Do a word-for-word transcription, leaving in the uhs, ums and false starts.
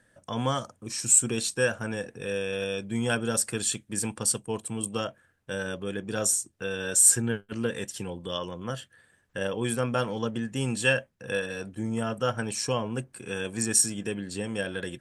Ama şu süreçte hani e, dünya biraz karışık. Bizim pasaportumuzda e, böyle biraz e, sınırlı etkin olduğu alanlar. E, o yüzden ben olabildiğince e, dünyada hani şu anlık e, vizesiz gidebileceğim yerlere